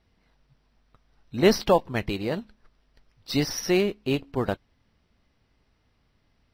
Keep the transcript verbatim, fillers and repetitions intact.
list of material जिससे एक product